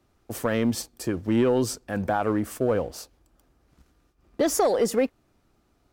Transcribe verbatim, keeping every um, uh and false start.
frames to wheels and battery foils. Bissell is re